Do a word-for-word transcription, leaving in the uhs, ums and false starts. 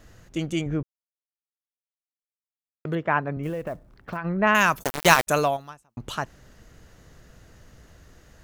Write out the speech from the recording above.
จริงๆคือบริการอันนี้เลยแต่ครั้งหน้าผมอยากจะลองมาสัมผัส